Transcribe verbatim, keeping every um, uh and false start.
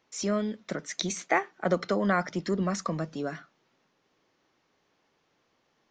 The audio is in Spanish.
La facción trotskista adoptó una actitud más combativa.